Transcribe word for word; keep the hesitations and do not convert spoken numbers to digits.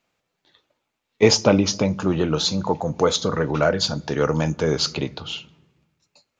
Esta lista incluye los cinco compuestos regulares anteriormente descritos.